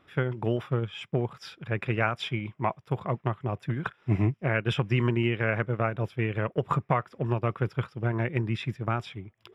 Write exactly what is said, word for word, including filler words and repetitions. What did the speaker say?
golfen, sport, recreatie, maar toch ook nog natuur. Mm-hmm. Uh, dus op die manier uh, hebben wij dat weer uh, opgepakt om dat ook weer terug te brengen in die situatie.